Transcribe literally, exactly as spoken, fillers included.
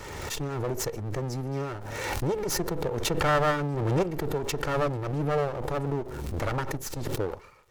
začíná velice intenzivně a někdy se toto očekávání, nebo někdy toto očekávání nabývalo opravdu dramatických poloh.